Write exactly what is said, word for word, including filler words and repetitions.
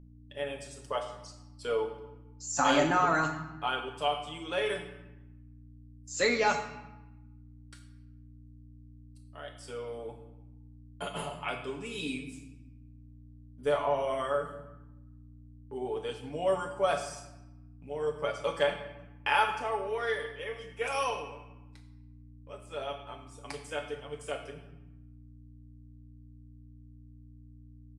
and answer some questions. So, sayonara. I will, I will talk to you later. See ya. All right, so I believe there are, oh, there's more requests. More requests. Okay. Avatar Warrior, there we go. What's up? I'm I'm accepting. I'm accepting.